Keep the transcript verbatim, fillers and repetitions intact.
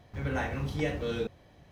ไม่เป็นไรไม่ต้องเครียดเออ